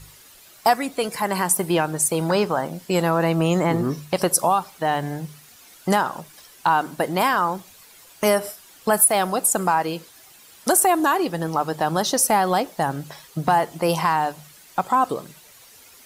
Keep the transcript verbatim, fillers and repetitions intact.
everything kind of has to be on the same wavelength. You know what I mean? And mm-hmm. if it's off, then no. Um, but now, if, let's say I'm with somebody, let's say I'm not even in love with them. Let's just say I like them, but they have a problem.